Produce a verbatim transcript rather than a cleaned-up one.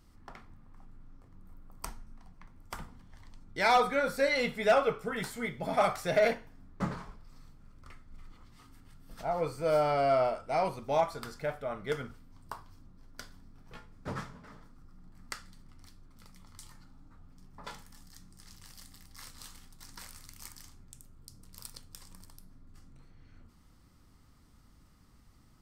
Yeah, I was going to say, Afy, that was a pretty sweet box, eh? That was, uh, that was the box that just kept on giving.